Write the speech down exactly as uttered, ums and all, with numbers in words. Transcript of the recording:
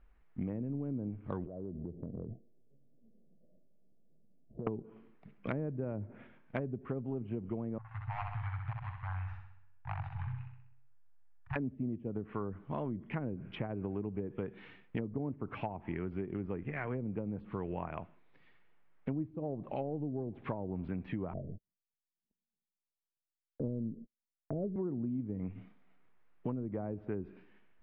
Men and women are wired differently. So I had uh, I had the privilege of going over hadn't seen each other for, well, we kind of chatted a little bit, but, you know, going for coffee, it was, it was like, yeah, we haven't done this for a while. And we solved all the world's problems in two hours. And as we're leaving, one of the guys says,